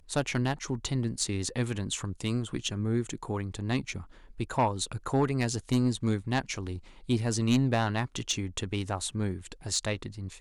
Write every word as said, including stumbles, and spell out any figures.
Such a natural tendency is evidenced from things which are moved according to nature, because, according as a thing is moved naturally, it has an inbound aptitude to be thus moved, as stated in